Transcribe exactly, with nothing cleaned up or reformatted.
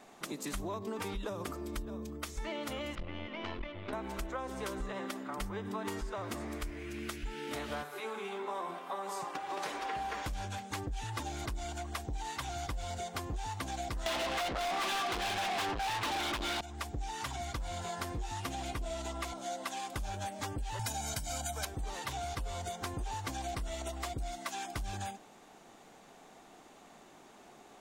It is work, no be luck. Sin is have to trust yourself. Can't wait for the sauce. Never feel the remorse.